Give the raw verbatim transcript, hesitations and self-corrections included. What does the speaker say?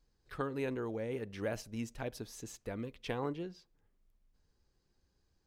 currently underway address these types of systemic challenges?